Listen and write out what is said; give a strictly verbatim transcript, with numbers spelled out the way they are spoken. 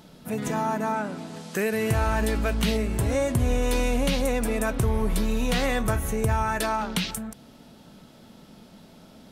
बेचारा तेरे यार बथेरे ने, मेरा तू ही है बस यारा।